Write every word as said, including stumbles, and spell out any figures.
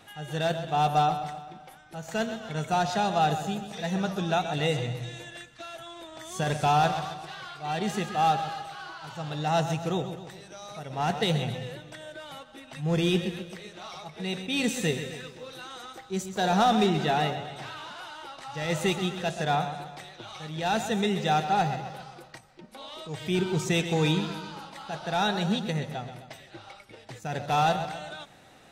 हजरत बाबा हसन रजा शाह वारसी रहमतुल्लाह अलैह है। सरकार वारिस पाक अज़मल्लाह ज़िक्रो फरमाते हैं, मुरीद अपने पीर से इस तरह मिल जाए जैसे कि कतरा दरिया से मिल जाता है, तो फिर उसे कोई कतरा नहीं कहता। सरकार